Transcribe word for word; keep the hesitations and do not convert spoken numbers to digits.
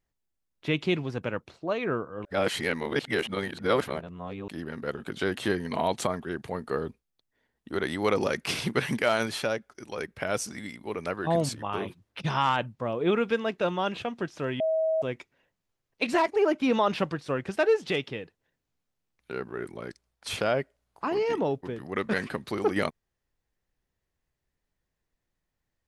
J-Kid was a better player. Or... Gosh, yeah, man. Even better because J-Kid, you know, all-time great point guard. You would have, you would have like, you would have gotten Shaq like passes. You would have never. Oh my bro. God, bro! It would have been like the Iman Shumpert story. Like, exactly like the Iman Shumpert story, because that is J-Kid. Yeah, bro. Like Shaq. I am be, open. Would have been completely young.